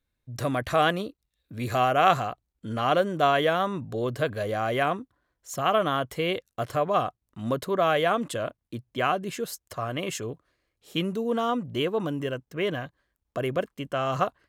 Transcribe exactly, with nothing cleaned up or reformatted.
धमठानि, विहाराः नालन्दायां बोधगयायां, सारनाथे अथवा मथुरायां च इत्यादिषु स्थानेषु हिन्दूनां देवमन्दिरत्वेन परिवर्तिताः